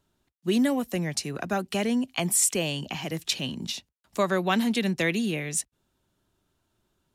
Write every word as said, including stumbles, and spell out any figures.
We know a thing or two about getting and staying ahead of change. For over one hundred thirty years,